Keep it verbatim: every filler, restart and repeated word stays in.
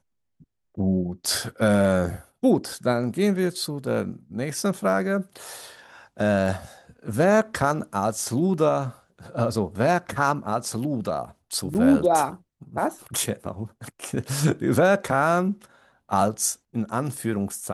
Gut, äh, gut, dann gehen wir zu der nächsten Frage. Äh, wer kann als Luder, also wer kam als Luder zur Welt? Luda. Was? Genau. Wer kam als in Anführungszeichen